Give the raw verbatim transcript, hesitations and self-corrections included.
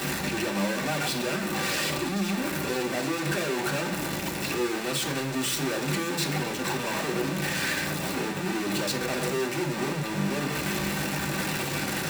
que llamaba Máquina, y el Valle del Cauca, una zona industrial que se conoce como Ajol, que hace parte del Jumbo,